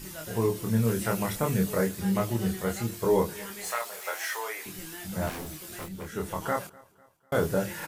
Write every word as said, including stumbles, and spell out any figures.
Вы упомянули самые масштабные проекты, не могу не спросить про самый большой, да, самый большой факап, да,